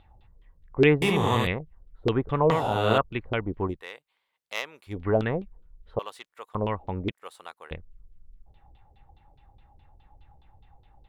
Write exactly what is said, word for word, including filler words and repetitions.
Crazy মোহনে ছবিখনৰ সংলাপ লিখাৰ বিপৰীতে এম ঘিব্ৰানে চলচ্চিত্ৰখনৰ সংগীত ৰচনা কৰে।